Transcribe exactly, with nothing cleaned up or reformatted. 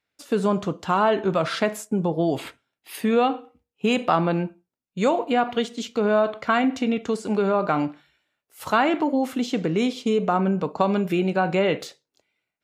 für so einen total überschätzten Beruf, für Hebammen. Jo, ihr habt richtig gehört, kein Tinnitus im Gehörgang. Freiberufliche Beleghebammen bekommen weniger Geld.